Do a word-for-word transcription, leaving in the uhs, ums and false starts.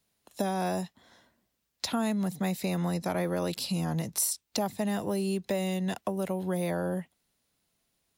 the time with my family that I really can. It's definitely been a little rare.